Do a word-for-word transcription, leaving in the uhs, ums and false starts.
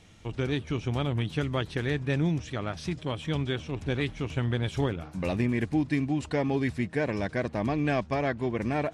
Los derechos humanos, Michelle Bachelet denuncia la situación de esos derechos en Venezuela. Vladimir Putin busca modificar la Carta Magna para gobernar